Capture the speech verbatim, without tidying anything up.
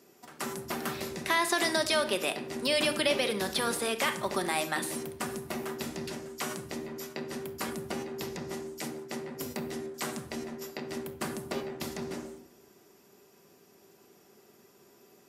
カーソルの上下で入力レベルの調整が行えます。